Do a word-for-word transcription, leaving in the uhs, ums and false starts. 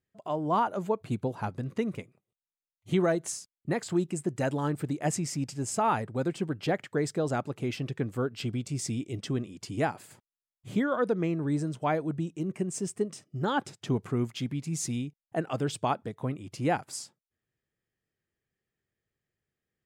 a lot of what people have been thinking. He writes, next week is the deadline for the S E C to decide whether to reject Grayscale's application to convert G B T C into an E T F. Here are the main reasons why it would be inconsistent not to approve G B T C and other spot Bitcoin E T Fs.